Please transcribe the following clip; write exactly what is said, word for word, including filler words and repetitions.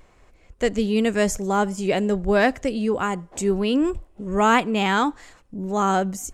that the universe loves you and the work that you are doing right now loves